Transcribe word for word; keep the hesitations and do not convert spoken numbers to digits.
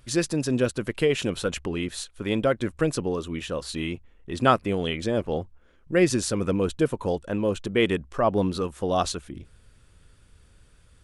Existence and justification of such beliefs, for the inductive principle, as we shall see, is not the only example, raises some of the most difficult and most debated problems of philosophy.